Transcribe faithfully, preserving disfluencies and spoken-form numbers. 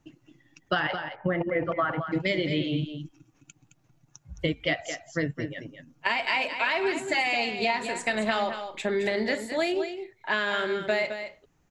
But when there's a lot of humidity, it gets frizzy. I, I, I would say, yes, it's going to help tremendously, um, but